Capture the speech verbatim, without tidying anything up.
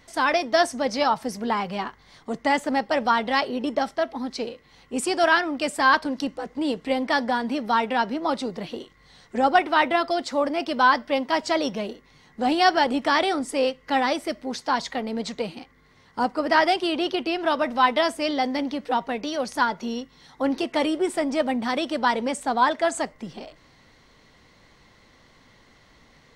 साढ़े दस बजे ऑफिस बुलाया गया और तय समय पर वाड्रा ईडी दफ्तर पहुंचे। इसी दौरान उनके साथ उनकी पत्नी प्रियंका गांधी वाड्रा भी मौजूद रही। रॉबर्ट वाड्रा को छोड़ने के बाद प्रियंका चली गई। वहीं अब अधिकारी उनसे कड़ाई से पूछताछ करने में जुटे हैं। आपको बता दें कि ईडी की टीम रॉबर्ट वाड्रा से लंदन की प्रॉपर्टी और साथ ही उनके करीबी संजय भंडारी के बारे में सवाल कर सकती है।